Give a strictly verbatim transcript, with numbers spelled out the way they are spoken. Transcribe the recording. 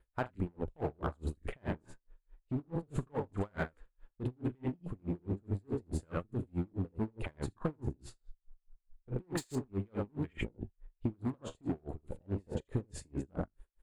had been in Nepal, as was the case, he also forgot to add that it would have been equally willing to exert himself with a view to making the Count's acquaintance. But being simply a young Englishman, he was much too awkward for any such courtesy as that.